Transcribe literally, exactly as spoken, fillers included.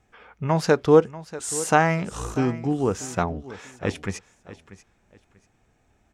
Num setor sem regulação. As principais